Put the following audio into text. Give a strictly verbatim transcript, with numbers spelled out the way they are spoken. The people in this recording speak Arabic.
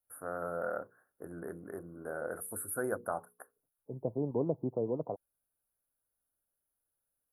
في ال ال ال الخصوصية بتاعتك. انت فين؟ بقول لك ايه، طيب بقول لك على